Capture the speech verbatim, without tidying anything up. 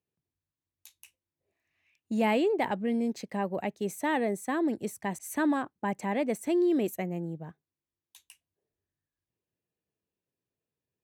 Yayin da a birnin Chicago ake sa ran samun iska sama ba tare da sanyi mai tsanani ba.